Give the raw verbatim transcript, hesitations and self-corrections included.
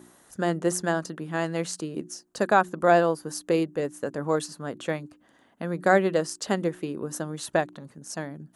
Men dismounted behind their steeds, took off the bridles with spade bits that their horses might drink, and regarded us tenderfeet with some respect and concern.